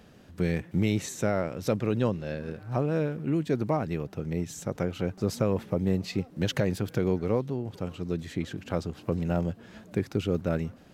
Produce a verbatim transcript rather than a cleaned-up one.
miejsca zabronione, ale ludzie dbali o te miejsca, także zostało w pamięci mieszkańców tego ogrodu, także do dzisiejszych czasów wspominamy tych, którzy oddali